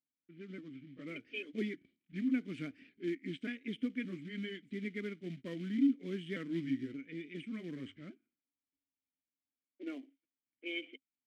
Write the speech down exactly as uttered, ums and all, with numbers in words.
Es una cosa sin parar. Oye, dime una cosa, eh, está, ¿esto que nos viene tiene que ver con Paulín o es ya Rüdiger? Eh, ¿Es una borrasca? No, es,